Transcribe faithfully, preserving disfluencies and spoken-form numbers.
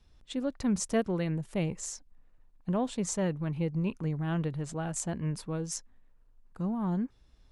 She looked him steadily in the face, and all she said when he had neatly rounded his last sentence was, "Go on."